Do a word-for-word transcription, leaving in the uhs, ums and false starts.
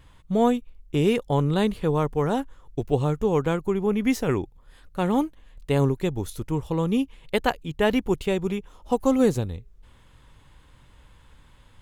মই এই অনলাইন সেৱাৰ পৰা উপহাৰটো অৰ্ডাৰ কৰিব নিবিচাৰোঁ কাৰণ তেওঁলোকে বস্তুটোৰ সলনি এটা ইটা দি পঠিয়াই বুলি সকলোৱে জানে।